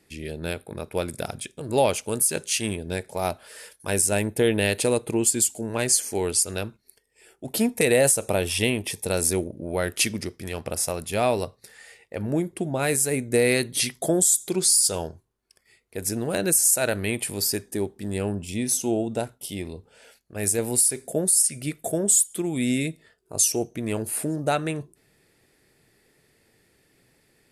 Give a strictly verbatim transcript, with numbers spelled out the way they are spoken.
dia, né, na atualidade. Lógico, antes já tinha, né, claro, mas a internet ela trouxe isso com mais força, né? O que interessa para a gente trazer o, o artigo de opinião para a sala de aula é muito mais a ideia de construção. Quer dizer, não é necessariamente você ter opinião disso ou daquilo, mas é você conseguir construir a sua opinião fundamental.